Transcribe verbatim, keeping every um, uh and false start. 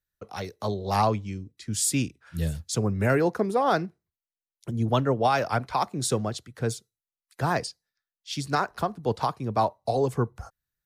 I allow you to see. Yeah. So when Mariel comes on and you wonder why I'm talking so much, because guys, she's not comfortable talking about all of her